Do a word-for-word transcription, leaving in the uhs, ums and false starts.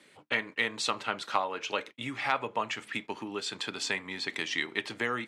and, and sometimes college, like you have a bunch of people who listen to the same music as you. It's very